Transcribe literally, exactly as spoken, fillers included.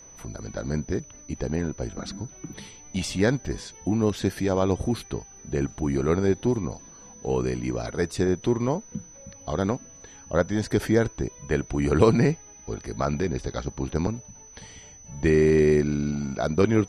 fundamentalmente, y también en el País Vasco. Y si antes uno se fiaba lo justo del Puyolone de turno o del Ibarretxe de turno, ahora no. Ahora tienes que fiarte del Puyolone, o el que mande, en este caso Puigdemont, del Andoni